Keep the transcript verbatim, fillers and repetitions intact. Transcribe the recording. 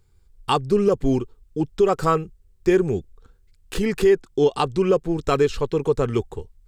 আব্দুল্লাহপুর, উত্তরাখান, তেরমুখ, খিলক্ষেত ও আব্দুল্লাহপুর তাদের সতর্কতার লক্ষ্য